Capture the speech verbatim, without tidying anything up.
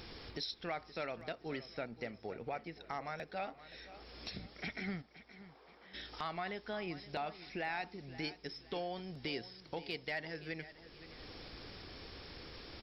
the structure of the Orison temple. What is Amalaka? Amalaka is the flat di stone disc, okay, that has been